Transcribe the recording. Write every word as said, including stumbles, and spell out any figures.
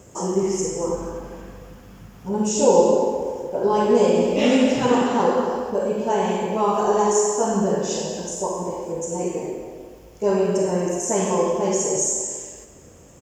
to lucid one. And I'm sure that, like me, you cannot help but be playing rather a less fun version of Spot the Difference lately, going to those same old places